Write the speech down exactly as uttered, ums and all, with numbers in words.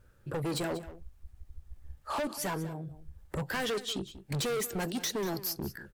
Powiedział: chodź za mną, pokażę ci, gdzie jest magiczny nocnik.